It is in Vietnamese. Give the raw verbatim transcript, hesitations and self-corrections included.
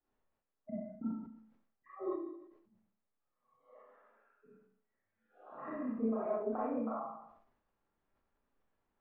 Nhưng mà em cũng thấy như vậy.